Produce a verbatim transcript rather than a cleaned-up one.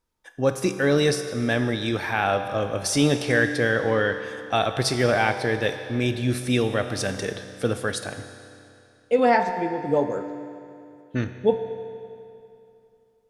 What's the earliest memory you have of, of seeing a character or uh, a particular actor that made you feel represented for the first time? It would have to be Whoopi Goldberg. Hmm. Whoop.